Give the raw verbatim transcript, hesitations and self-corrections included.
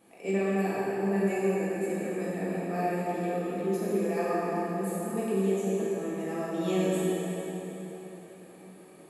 Era una una anécdota que siempre cuenta mi padre, que yo incluso lloraba porque no me s no me quería hacer tatuar, me daba miedo hacerme.